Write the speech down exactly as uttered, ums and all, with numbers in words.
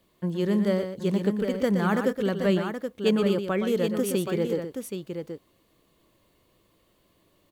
இருந்த எனக்கு பிடித்த நாடக கிளப்பை என்னுடைய பள்ளி ரத்து செய்கிறது.